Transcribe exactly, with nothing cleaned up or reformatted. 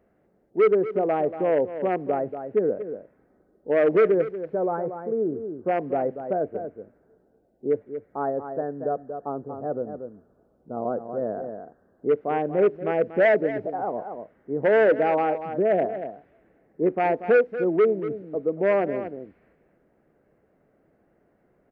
Whither shall I go from thy spirit? Or whither shall I flee from thy presence? If I ascend up unto heaven, thou art there. If I make my bed in hell, behold, thou art there. If I take the wings of the morning,